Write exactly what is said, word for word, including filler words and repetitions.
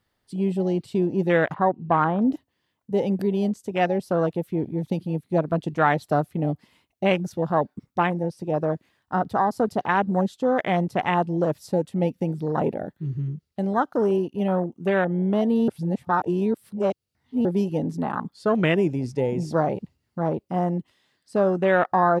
usually to either help bind the ingredients together. So like if you, you're thinking if you got a bunch of dry stuff, you know, eggs will help bind those together. Uh, to also to add moisture and to add lift, so to make things lighter. Mm-hmm. And luckily, you know, there are many for vegans now. So many these days. Right, right. And so there are